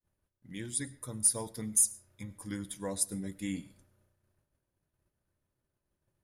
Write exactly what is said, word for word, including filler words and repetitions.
Music consultants include Rusty McGee.